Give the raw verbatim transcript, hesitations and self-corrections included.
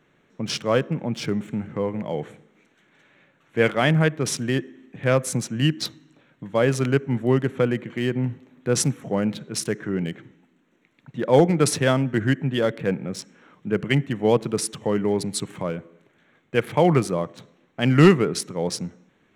und Streiten und Schimpfen hören auf. Wer Reinheit des Le- Herzens liebt, weise Lippen wohlgefällig reden, dessen Freund ist der König. Die Augen des Herrn behüten die Erkenntnis, und er bringt die Worte des Treulosen zu Fall. Der Faule sagt, ein Löwe ist draußen.